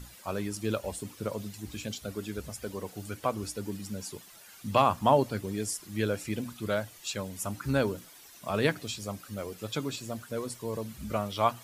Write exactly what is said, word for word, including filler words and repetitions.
ale jest wiele osób, które od dwa tysiące dziewiętnastego roku wypadły z tego biznesu. Ba, mało tego, jest wiele firm, które się zamknęły. Ale jak to się zamknęły? Dlaczego się zamknęły, skoro branża